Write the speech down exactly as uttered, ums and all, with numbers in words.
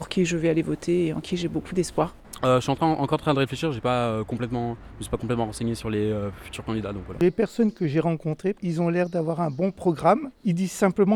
pour qui je vais aller voter et en qui j'ai beaucoup d'espoir. Euh, je suis en train, encore en train de réfléchir, j'ai pas, euh, complètement, je ne suis pas complètement renseigné sur les euh, futurs candidats. Donc voilà. Les personnes que j'ai rencontrées, ils ont l'air d'avoir un bon programme. Ils disent simplement